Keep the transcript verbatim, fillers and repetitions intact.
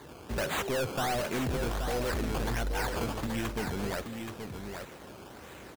that square file into this folder, and you can have access to use them in the